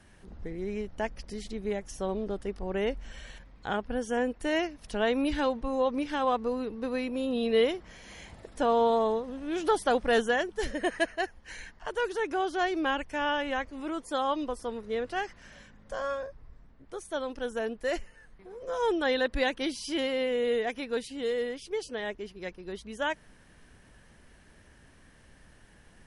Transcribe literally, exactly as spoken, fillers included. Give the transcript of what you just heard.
Byli tak szczęśliwi jak są do tej pory. A prezenty? Wczoraj Michał było, Michała był, były imieniny, to już dostał prezent. A do Grzegorza i Marka, jak wrócą, bo są w Niemczech, to dostaną prezenty. No najlepiej jakieś, jakiegoś śmieszne, jakieś, jakiegoś lizaka.